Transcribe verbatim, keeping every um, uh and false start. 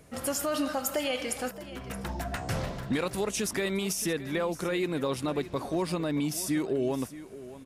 сложных обстоятельств. Миротворческая миссия для Украины должна быть похожа на миссию ООН